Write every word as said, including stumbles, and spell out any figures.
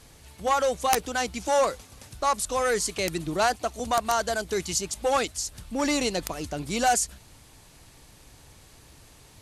one oh five to ninety-four. Top scorer si Kevin Durant na kumamada ng thirty-six points. Muli rin nagpakitang gilas